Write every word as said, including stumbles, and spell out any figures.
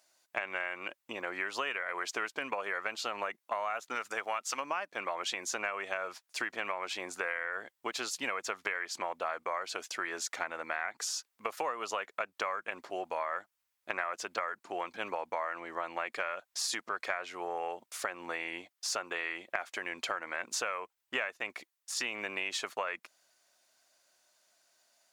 And then, you know, years later, I wish there was pinball here. Eventually, I'm like, I'll ask them if they want some of my pinball machines. So now we have three pinball machines there, which is, you know, it's a very small dive bar. So three is kind of the max. Before, it was like a dart and pool bar. And now it's a dart, pool, and pinball bar. And we run like a super casual, friendly Sunday afternoon tournament. So, yeah, I think seeing the niche of like